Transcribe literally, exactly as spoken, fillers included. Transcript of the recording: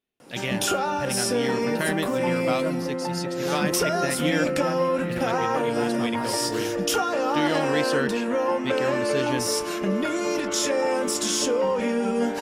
Again, depending on the year of retirement, when you're about sixty, sixty-five, pick that year, and it might be the easiest way to go for you. Do your own research, make your own decisions.